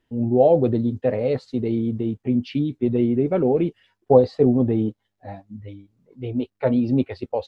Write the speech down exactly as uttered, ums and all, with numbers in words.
un luogo degli interessi, dei, dei principi, dei, dei valori, può essere uno dei, eh, dei, dei meccanismi che si possono